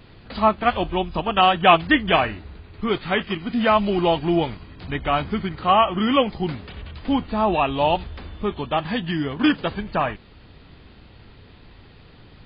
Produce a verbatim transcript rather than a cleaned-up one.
ทางการอบรมสัมมนาอย่างยิ่งใหญ่เพื่อใช้จิตวิทยาหมู่หลอกลวงในการซื้อสินค้าหรือลงทุนพูดจาหวานล้อมเพื่อกดดันให้เหยื่อรีบตัดสินใจ